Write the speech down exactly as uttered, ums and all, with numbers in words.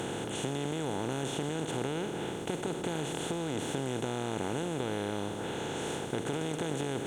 주님이 원하시면 저를 깨끗게 하실 수 있습니다. 라는 거예요. 그러니까 이제